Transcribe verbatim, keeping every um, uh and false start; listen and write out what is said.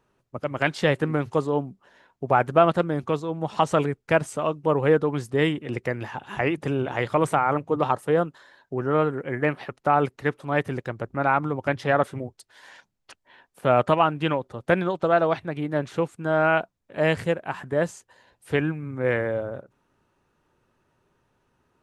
ما كان- ما كانش هيتم انقاذ امه. وبعد بقى ما تم انقاذ امه حصلت كارثه اكبر، وهي دومز داي اللي كان ه- هيقتل هيخلص على العالم كله حرفيا. ولولا الرمح بتاع الكريبتونايت اللي كان باتمان عامله ما كانش هيعرف يموت. فطبعا دي نقطه. تاني نقطه بقى، لو احنا جينا شفنا اخر احداث فيلم